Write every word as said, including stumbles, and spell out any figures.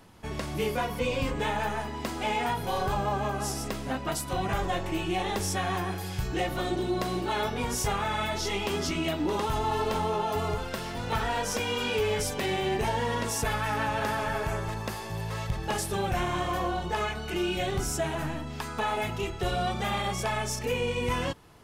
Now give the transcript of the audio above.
Viva a Vida é a voz da Pastoral da Criança, levando uma mensagem de amor, paz e esperança. Pastoral da Criança, para que todas as crianças